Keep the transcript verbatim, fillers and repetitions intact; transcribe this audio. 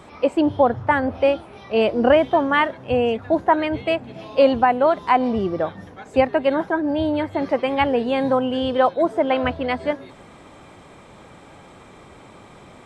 Es importante eh, retomar eh, justamente el valor al libro, ¿cierto? Que nuestros niños se entretengan leyendo un libro, usen la imaginación.